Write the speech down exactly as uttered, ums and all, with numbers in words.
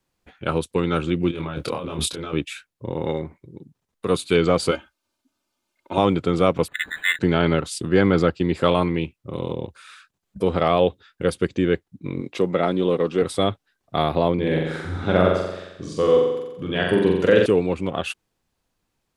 ja ho spomínam vždy budem, aj to Adam Stenavich. O, proste zase, hlavne ten zápas Niners, vieme, s akými chalanmi o, to hral, respektíve čo bránilo Rodgersa a hlavne hrať s nejakou to treťou, možno až